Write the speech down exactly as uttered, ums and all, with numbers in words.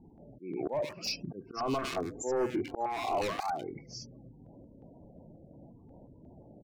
We watch the drama unfold before our eyes.